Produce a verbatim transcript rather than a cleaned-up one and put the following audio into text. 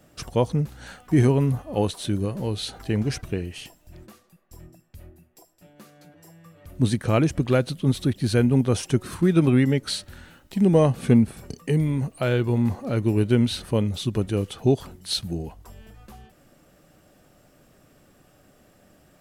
gesprochen. Wir hören Auszüge aus dem Gespräch. Musikalisch begleitet uns durch die Sendung das Stück Freedom Remix, die Nummer fünf im Album Algorithms von Superdirt hoch zwei.